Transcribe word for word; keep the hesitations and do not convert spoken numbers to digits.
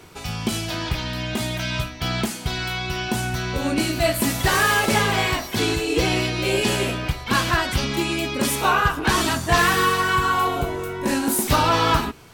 Universitária F M, a rádio que transforma Natal. Transforma.